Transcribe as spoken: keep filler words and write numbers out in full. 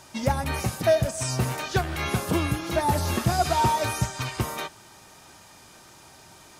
youngsters, young food fashionable.